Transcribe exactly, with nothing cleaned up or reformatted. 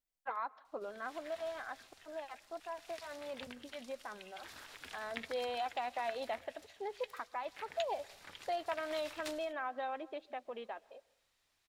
রাত হলো, না হলে আসলে এতটাতে আমি এদিক দিকে যেতাম না। আহ, যে একা একা এই রাস্তাটা তো শুনেছি ফাঁকাই থাকে, তো এই কারণে এখান দিয়ে না যাওয়ারই চেষ্টা করি রাতে।